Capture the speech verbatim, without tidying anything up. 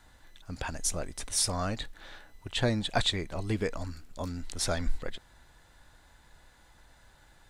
and pan it slightly to the side. We'll change, actually I'll leave it on, on the same register.